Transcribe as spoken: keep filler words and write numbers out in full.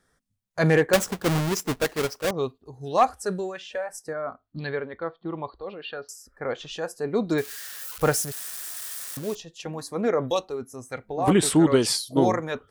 Американские коммунисты так и рассказывают. ГУЛАГ це було щастя. Наверняка в тюрмах теж щас, коротше, щастя. Люди просвіт... мучать чомусь, вони працюють за зарплату, в лісу коротше, десь, кормять.